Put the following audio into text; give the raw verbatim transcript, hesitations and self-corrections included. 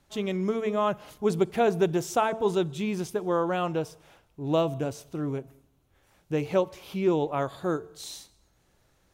and moving on was because the disciples of Jesus that were around us loved us through it. They helped heal our hurts.